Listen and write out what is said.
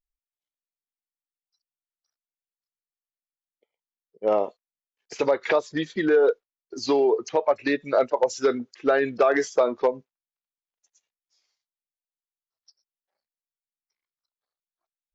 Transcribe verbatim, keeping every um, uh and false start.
Ja. Ist aber krass, wie viele so Top-Athleten einfach aus diesem kleinen Dagestan kommen.